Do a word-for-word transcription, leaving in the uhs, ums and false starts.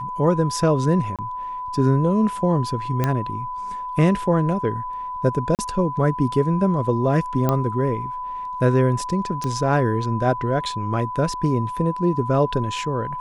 or themselves in him, to the known forms of humanity, and for another, that the best hope might be given them of a life beyond the grave, that their instinctive desires in that direction might thus be infinitely developed and assured,